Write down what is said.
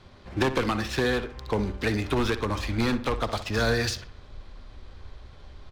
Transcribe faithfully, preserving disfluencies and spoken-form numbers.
de permanecer con plenitud de conocimiento, capacidades